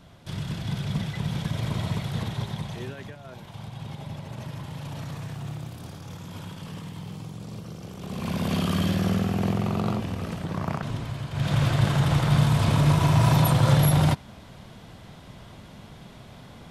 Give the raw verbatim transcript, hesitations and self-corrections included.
Here they go.